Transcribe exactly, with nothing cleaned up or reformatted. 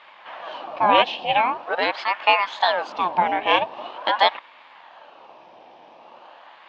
Garage, you know, there's some kind of stainless steel burner head, and then